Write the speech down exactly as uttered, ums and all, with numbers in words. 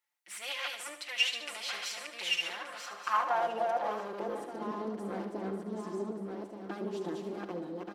sehr unterschiedliche Zustände, aber wir versuchen es mal gemeinsam eine Stadt für alle.